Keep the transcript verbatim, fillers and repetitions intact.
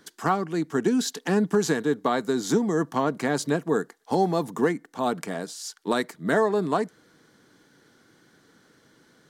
Proudly produced and presented by the Zoomer Podcast Network, home of great podcasts like Marilyn Light.